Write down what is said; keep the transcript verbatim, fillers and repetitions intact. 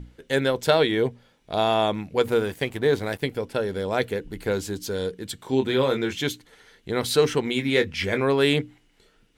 and they'll tell you um, whether they think it is, and I think they'll tell you they like it because it's a it's a cool deal, and there's just, you know, social media generally